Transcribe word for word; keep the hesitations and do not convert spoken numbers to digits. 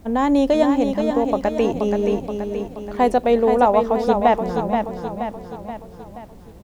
ก่อนหน้านี้ก็ยังเห็นทำตัวปกติดีใครจะไปรู้หรอว่าเขาคิดแบบนี้